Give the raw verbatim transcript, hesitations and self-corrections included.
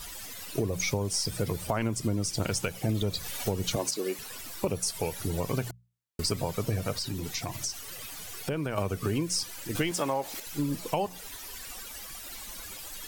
Olaf Scholz, the federal finance minister, as their candidate for the chancellery, but that's folklore. They're about it. They have absolutely no chance. Then there are the Greens. The Greens are now out